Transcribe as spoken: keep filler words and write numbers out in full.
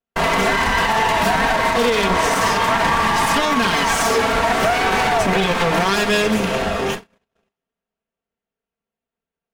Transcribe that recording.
It is so nice to be at the Ryman